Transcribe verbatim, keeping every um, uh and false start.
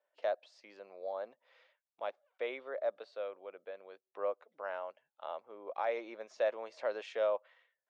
kept season one. My favorite episode would have been with Brooke Brown, um, who I even said when we started the show,